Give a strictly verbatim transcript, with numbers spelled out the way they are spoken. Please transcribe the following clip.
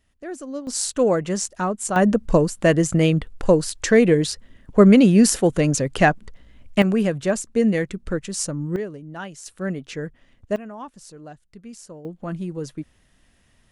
There's a little store just outside the post that is named Post Traders, where many useful things are kept, and we have just been there to purchase some really nice furniture that an officer left to be sold when he was re-